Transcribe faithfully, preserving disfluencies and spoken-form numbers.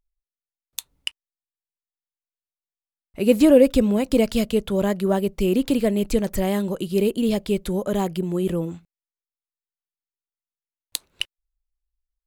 Gĩthiũrũrĩ kĩmwe kĩrĩa kĩhakĩtwo rangi wa gĩtĩri kĩriganĩtio na triangle igĩrĩ iria ihakĩtwo rangi mũirũ.